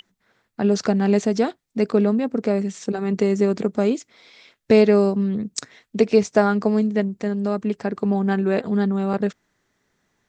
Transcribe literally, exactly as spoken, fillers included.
a los canales allá de Colombia, porque a veces solamente es de otro país, pero mm, de que estaban como intentando aplicar como una, lue- una nueva